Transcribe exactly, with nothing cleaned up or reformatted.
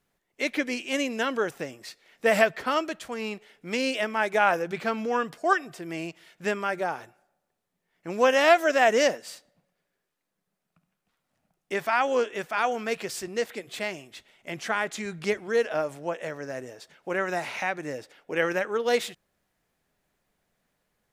It could be any number of things that have come between me and my God, that become more important to me than my God. And whatever that is, if I will, if I will make a significant change and try to get rid of whatever that is, whatever that habit is, whatever that relationship